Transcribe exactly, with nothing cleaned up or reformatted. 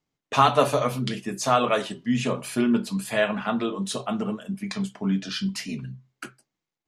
Pater veröffentlichte zahlreiche Bücher und Filme zum fairen Handel und zu anderen entwicklungspolitischen Themen.